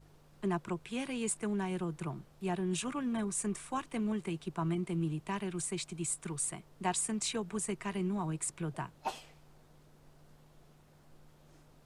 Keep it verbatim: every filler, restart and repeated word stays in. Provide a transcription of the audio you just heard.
În apropiere este un aerodrom, iar în jurul meu sunt foarte multe echipamente militare rusești distruse, dar sunt și obuze care nu au explodat.